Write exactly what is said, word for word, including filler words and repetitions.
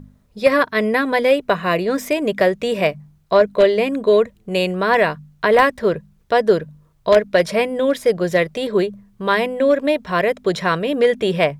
यह अन्नामलई पहाड़ियों से निकलती है और कोल्लेनगोड, नेनमारा, अलाथुर, पदुर और पझयन्नूर से गुजरती हुई मायन्नूर में भारतपुझा में मिलती है।